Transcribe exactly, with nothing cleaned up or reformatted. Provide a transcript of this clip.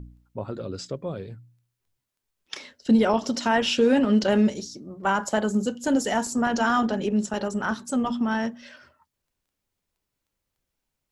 war halt alles dabei. Das finde ich auch total schön und ähm, ich war zwanzig siebzehn das erste Mal da und dann eben zwanzig achtzehn nochmal.